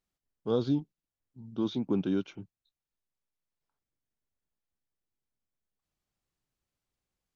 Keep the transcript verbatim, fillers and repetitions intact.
Ah, sí, dos cincuenta y ocho.